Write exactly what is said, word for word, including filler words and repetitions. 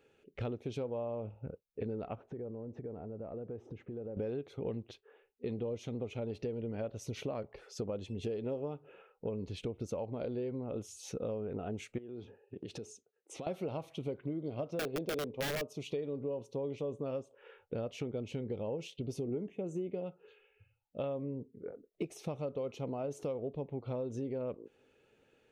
Kalle Fischer war in den achtziger, neunzigern einer der allerbesten Spieler der Welt und in Deutschland wahrscheinlich der mit dem härtesten Schlag, soweit ich mich erinnere. Und ich durfte es auch mal erleben, als äh, in einem Spiel ich das zweifelhafte Vergnügen hatte, hinter dem Torwart zu stehen und du aufs Tor geschossen hast. Der hat schon ganz schön gerauscht. Du bist Olympiasieger, ähm, x-facher deutscher Meister, Europapokalsieger.